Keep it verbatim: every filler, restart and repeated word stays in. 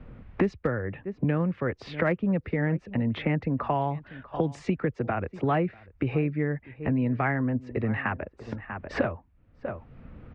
This bird, known for its striking appearance and enchanting call, holds secrets about its life, behavior, and the environments it inhabits. So, so,